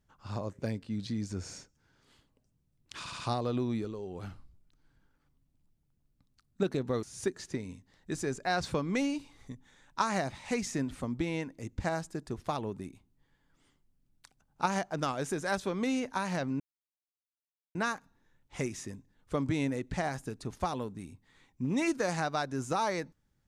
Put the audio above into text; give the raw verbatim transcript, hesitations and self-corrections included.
Oh, thank you, Jesus. Hallelujah, Lord. Look at verse sixteen. It says, as for me, I have hastened from being a pastor to follow thee. I no, it says, as for me, I have not hastened from being a pastor to follow thee. Neither have I desired